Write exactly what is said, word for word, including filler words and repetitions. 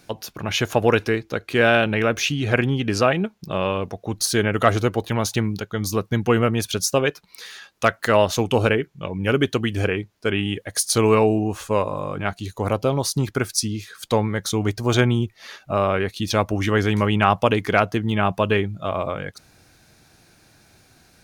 pro naše favority, tak je nejlepší herní design. Pokud si nedokážete pod tímhle s tím takovým vzletným pojmem nic představit, tak jsou to hry. Měly by to být hry, které excelujou v nějakých jako hratelnostních prvcích, v tom, jak jsou vytvořený, jaký třeba používají zajímavý nápady, kreativní nápady, jak